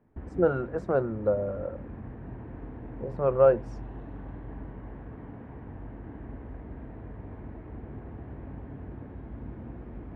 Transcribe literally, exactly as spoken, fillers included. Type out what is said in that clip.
اسم ال اسم ال اسم الرئيس.